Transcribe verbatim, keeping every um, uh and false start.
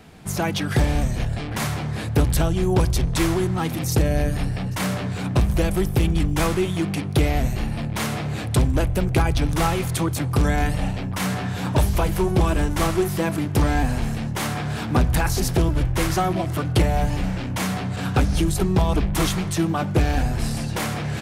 Inside your head, they'll tell you what to do in life instead of everything you know that you could get. Don't let them guide your life towards regret. I'll fight for what I love with every breath. My past is filled with things I won't forget. I use them all to push me to my best.